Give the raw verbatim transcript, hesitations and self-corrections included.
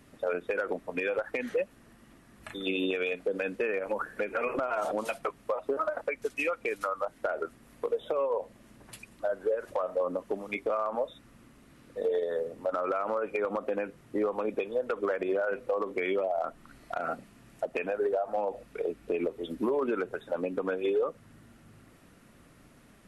muchas veces era confundir a la gente y evidentemente, digamos, generar una, una preocupación, una expectativa que no, no es tal. Por eso ayer cuando nos comunicábamos, eh, bueno, hablábamos de que íbamos a tener, íbamos a ir teniendo claridad de todo lo que iba a, a, a tener, digamos, este, lo que incluye el estacionamiento medido.